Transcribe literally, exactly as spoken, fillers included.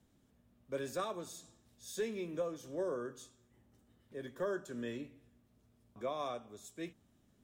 But as I was singing those words, it occurred to me, God was speaking